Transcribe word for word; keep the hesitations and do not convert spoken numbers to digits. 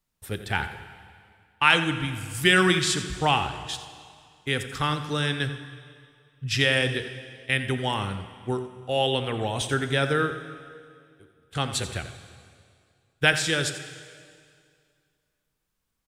at tackle. I would be very surprised if Conklin, Jed, and Dewan were all on the roster together come September. That's just,